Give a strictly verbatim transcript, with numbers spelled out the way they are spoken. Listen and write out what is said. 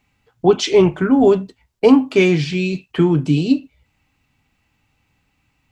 which include N K G two D,